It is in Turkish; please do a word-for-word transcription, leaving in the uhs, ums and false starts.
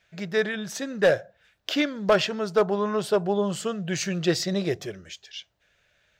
giderilsin de kim başımızda bulunursa bulunsun düşüncesini getirmiştir.